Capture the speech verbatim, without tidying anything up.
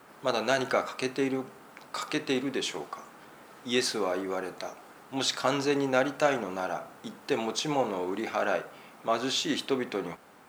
まだ何か欠けている、欠けているでしょうか。イエスは言われた。もし完全になりたいのなら、行って持ち物を売り払い、貧しい人々に